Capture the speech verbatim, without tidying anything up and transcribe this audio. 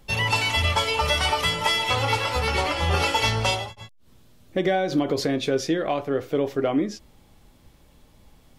Hey guys, Michael Sanchez here, author of Fiddle for Dummies.